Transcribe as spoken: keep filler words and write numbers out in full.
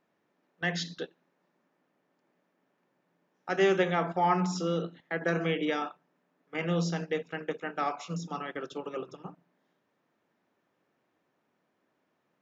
Next అదేవిధంగా fonts, header media, menus and different different options మనం ఇక్కడ చూడగలుగుతున్నాం.